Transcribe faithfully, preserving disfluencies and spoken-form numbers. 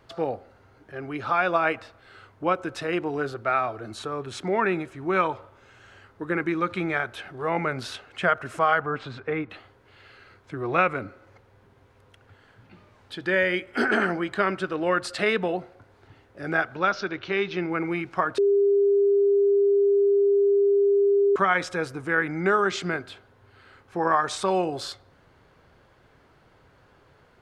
gospel, and we highlight what the table is about. And so this morning, if you will, we're going to be looking at Romans chapter five, verses eight through eleven. Today, we come to the Lord's table, and that blessed occasion when we partake of Christ as the very nourishment for our souls.